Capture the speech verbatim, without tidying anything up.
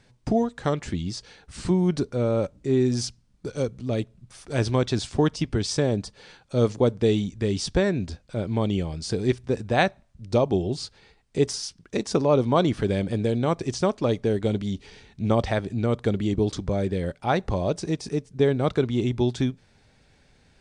Poor countries, food uh, is uh, like f- as much as forty percent of what they they spend uh, money on. So if th- that doubles, it's it's a lot of money for them, and they're not. It's not like they're going to be not have not going to be able to buy their iPods. It's it's they're not going to be able to